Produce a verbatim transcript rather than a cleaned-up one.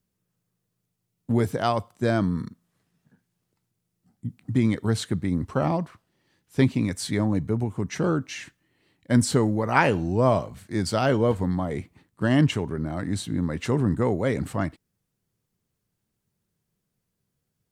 without them being at risk of being proud, thinking it's the only biblical church. And so what I love is I love when my grandchildren now, it used to be my children, go away and find